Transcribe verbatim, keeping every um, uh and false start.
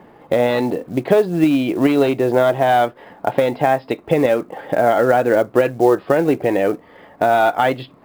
And because the relay does not have a fantastic pinout, uh, or rather a breadboard friendly pinout, uh, I just